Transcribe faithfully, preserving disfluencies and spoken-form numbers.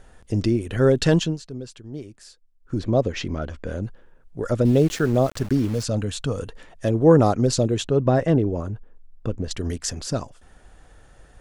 Indeed, her attentions to Mister Meeks, whose mother she might have been, were of a nature not to be misunderstood, and were not misunderstood by anyone but Mister Meeks himself.